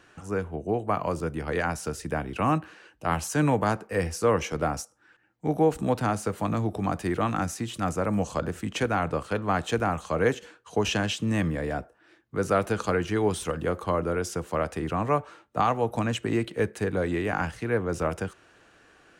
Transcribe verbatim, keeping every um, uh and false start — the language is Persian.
نقض حقوق و آزادی‌های اساسی در ایران در سه نوبت احضار شده است. او گفت متاسفانه حکومت ایران از هیچ نظر مخالفی چه در داخل و چه در خارج خوشش نمی‌آید. وزارت خارجه استرالیا کاردار سفارت ایران را در واکنش به یک اطلاعیه اخیر وزارت